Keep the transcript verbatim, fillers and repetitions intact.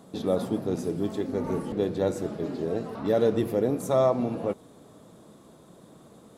la sută se duce către G S P C, iar diferența am împărțit